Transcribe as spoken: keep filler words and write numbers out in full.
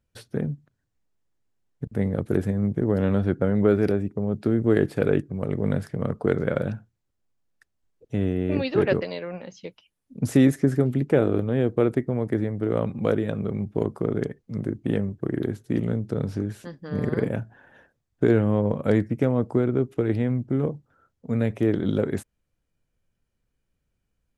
usted, que tenga presente. Bueno, no sé, también voy a hacer así como tú y voy a echar ahí como algunas que me acuerde ahora. Eh, Muy duro pero tener una así aquí. sí, es que es complicado, ¿no? Y aparte como que siempre van variando un poco de, de tiempo y de estilo, entonces ni Ujú. idea. Pero ahorita que me acuerdo, por ejemplo, una que la,